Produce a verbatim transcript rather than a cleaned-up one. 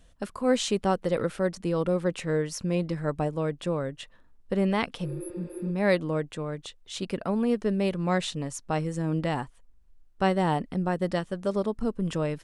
Of course she thought that it referred to the old overtures made to her by Lord George, but in that case, married Lord George, she could only have been made a marchioness by his own death. By that, and by the death of the little Popenjoy of